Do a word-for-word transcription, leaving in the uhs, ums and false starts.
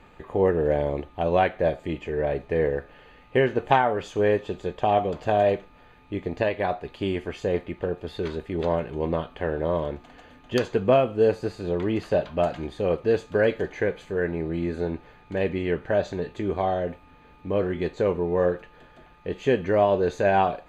cord around. I like that feature right there. Here's the power switch. It's a toggle type. You can take out the key for safety purposes if you want. It will not turn on. Just above this, this is a reset button. So if this breaker trips for any reason, maybe you're pressing it too hard, motor gets overworked, it should draw this out.